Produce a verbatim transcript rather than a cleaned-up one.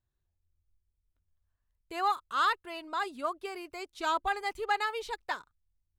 તેઓ આ ટ્રેનમાં યોગ્ય રીતે ચા પણ નથી બનાવી શકતા!